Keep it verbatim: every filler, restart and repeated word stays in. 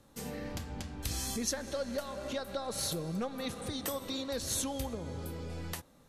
Mi sento gli occhi addosso, non mi fido di nessuno.